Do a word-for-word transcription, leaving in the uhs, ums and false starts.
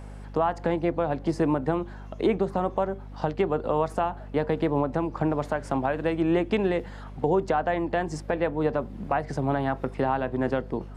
तो आज कहीं कहीं पर हल्की से मध्यम, एक दो स्थानों पर हल्की वर्षा या कहीं कहीं पर मध्यम खंड वर्षा की संभावित रहेगी, लेकिन ले बहुत ज़्यादा इंटेंस स्पेल या बहुत ज़्यादा बारिश की संभावना यहाँ पर फिलहाल अभी नज़र तो